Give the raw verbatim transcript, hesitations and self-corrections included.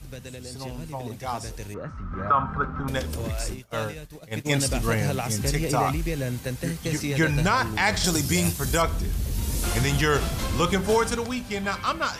بدل الانشغال بالانتخابات الرئاسية. وإيطاليا تؤكد أن بعثتها العسكرية إلى ليبيا لن تنتهك سيادتها. You're not actually being productive. And then you're looking forward to the weekend. Now, I'm not,